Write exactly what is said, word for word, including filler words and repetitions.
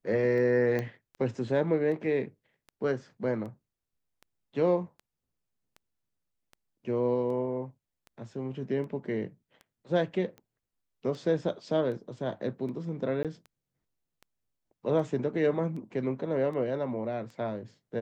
Eh, pues tú sabes muy bien que, pues bueno, yo, yo hace mucho tiempo que, o sea, es que, no sé, sa- sabes, o sea, el punto central es, o sea, siento que yo más que nunca en la vida me voy a enamorar, ¿sabes?